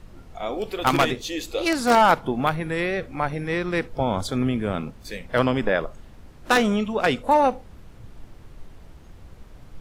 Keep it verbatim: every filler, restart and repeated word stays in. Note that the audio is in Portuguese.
A ultradireitista. Mari... Exato, Marine, Marine Le Pen, se eu não me engano. Sim. É o nome dela. Tá indo aí. Qual a...